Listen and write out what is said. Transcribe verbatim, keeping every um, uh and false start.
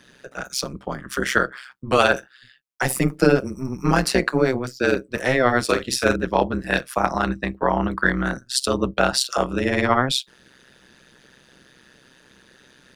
at some point for sure. But I think the my takeaway with the, the A Rs, like you said, they've all been hit. Flatline, I think we're all in agreement, still the best of the A Rs.